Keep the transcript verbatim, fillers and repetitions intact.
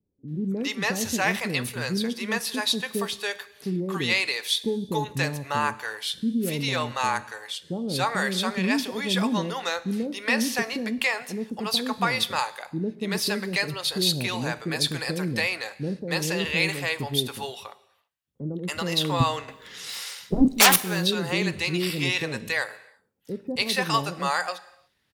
Die mensen, die mensen zijn geen influencers. Die mensen zijn stuk voor stuk creatives, contentmakers, videomakers, zangers, zangeressen, hoe je ze ook wil noemen. Die mensen zijn niet bekend omdat ze campagnes maken. Die mensen zijn bekend omdat ze een skill hebben. Mensen kunnen entertainen. Mensen een reden geven om ze te volgen. En dan is gewoon influencer een hele denigrerende term. Ik zeg altijd maar, als,